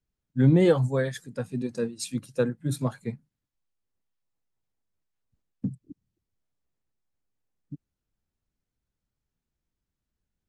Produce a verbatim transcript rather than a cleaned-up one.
Le meilleur voyage que tu as fait de ta vie, celui qui t'a le plus marqué.